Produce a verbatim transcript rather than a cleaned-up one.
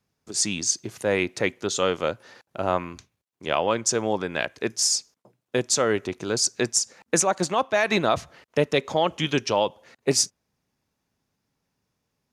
overseas if they take this over. Um, yeah, I won't say more than that. It's it's so ridiculous. It's it's like it's not bad enough that they can't do the job. It's